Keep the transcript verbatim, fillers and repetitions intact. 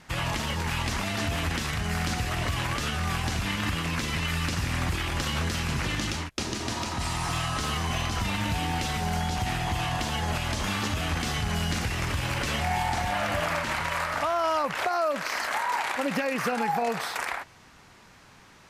Oh, folks, let me tell you something, folks.